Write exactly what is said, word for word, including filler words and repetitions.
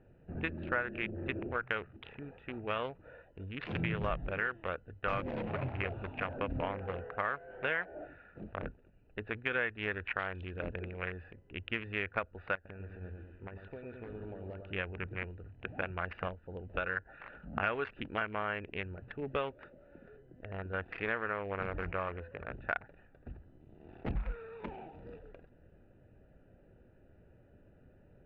This strategy didn't work out too, too well. It used to be a lot better, but the dogs wouldn't be able to jump up on the car there. But it's a good idea to try and do that anyways. It gives you a couple seconds, and if my swings were a little more lucky, I would have been able to defend myself a little better. I always keep my mind in my tool belt, and uh, you never know when another dog is going to attack.